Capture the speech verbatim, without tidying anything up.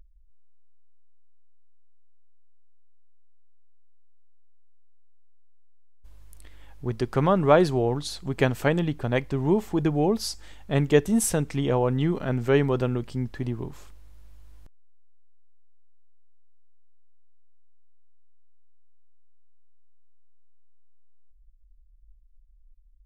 With the command rise walls, we can finally connect the roof with the walls and get instantly our new and very modern looking two D roof.